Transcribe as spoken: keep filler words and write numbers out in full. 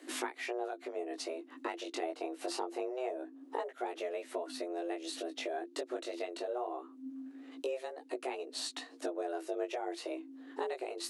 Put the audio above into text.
faction of the community agitating for something new and gradually forcing the legislature to put it into law, even against the will of the majority and against